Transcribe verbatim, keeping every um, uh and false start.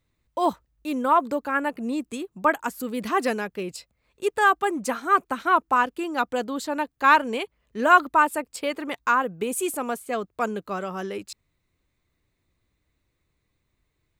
ओह, ई नव दोकानक नीति बड़ असुविधाजनक अछि। ई तँ अपन जहाँ तहाँ पार्किंग आ प्रदूषणक कारणेँ लगपासक क्षेत्रमे आर बेसी समस्या उत्पन्न कऽ रहल अछि।